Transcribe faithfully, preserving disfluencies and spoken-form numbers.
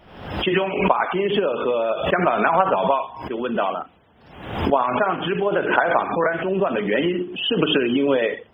其中法新社和香港南华早报就问到了，网上直播的采访突然中断的原因是不是因为